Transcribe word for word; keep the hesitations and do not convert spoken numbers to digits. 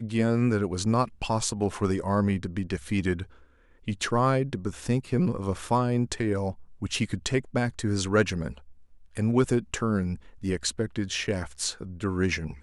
again that it was not possible for the army to be defeated, he tried to bethink him of a fine tale which he could take back to his regiment, and with it turn the expected shafts of derision.